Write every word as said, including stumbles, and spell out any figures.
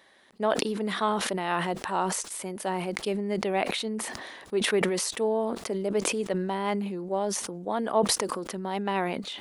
Not even half an hour had passed since I had given the directions which would restore to liberty the man who was the one obstacle to my marriage.